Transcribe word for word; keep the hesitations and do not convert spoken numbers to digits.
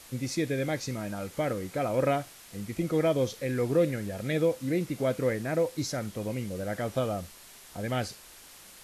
veintisiete de máxima en Alfaro y Calahorra, veinticinco grados en Logroño y Arnedo y veinticuatro en Haro y Santo Domingo de la Calzada. Además,